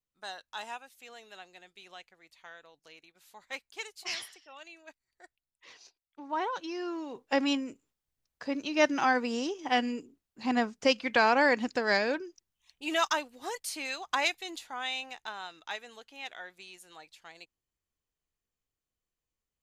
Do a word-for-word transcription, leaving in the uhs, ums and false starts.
But I have a feeling that I'm going to be like a retired old lady before I get a chance to go anywhere. Why don't you, I mean, couldn't you get an R V and kind of take your daughter and hit the road? You know, I want to. I have been trying, um, I've been looking at R Vs and like trying to